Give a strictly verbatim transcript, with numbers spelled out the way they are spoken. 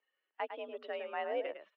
I came to tell you my latest.